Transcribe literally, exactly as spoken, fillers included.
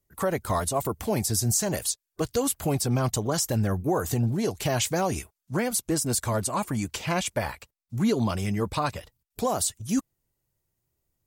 Credit cards offer points as incentives, but those points amount to less than their worth in real cash value. Ramps Business Cards offer you cash back, real money in your pocket. Plus, you